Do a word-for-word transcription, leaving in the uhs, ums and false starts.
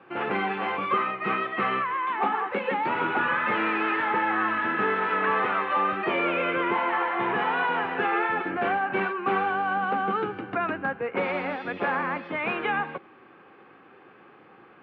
Promise not to ever try and change.